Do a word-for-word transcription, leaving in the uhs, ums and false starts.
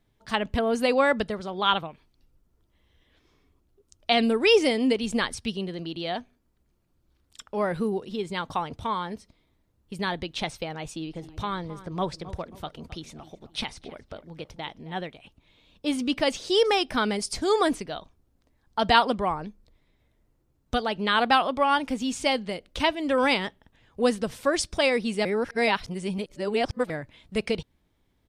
what kind of pillows they were, but there was a lot of them. And the reason that he's not speaking to the media, or who he is now calling pawns, he's not a big chess fan, I see, because pawn is the most important fucking piece in the whole chessboard, but we'll get to that another day, is because he made comments two months ago about LeBron, but like not about LeBron, because he said that Kevin Durant was the first player he's ever that could